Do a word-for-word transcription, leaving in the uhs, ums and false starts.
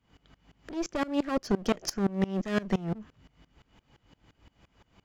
Please tell me how to get to Maida Vale.